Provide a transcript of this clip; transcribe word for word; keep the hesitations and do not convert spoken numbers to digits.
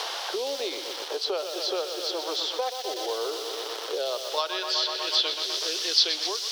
Kuni. It's a it's a it's a respectful word, uh, but it's it's a it's a word.